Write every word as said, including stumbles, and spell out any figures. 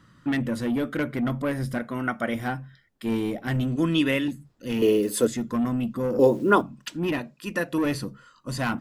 Mente, o sea, yo creo que no puedes estar con una pareja que a ningún nivel eh, socioeconómico, o no, mira, quita tú eso. O sea,